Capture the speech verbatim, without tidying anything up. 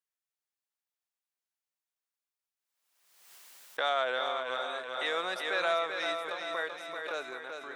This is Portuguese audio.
Caramba, eu não esperava ver isso tão perto do Brasil, né?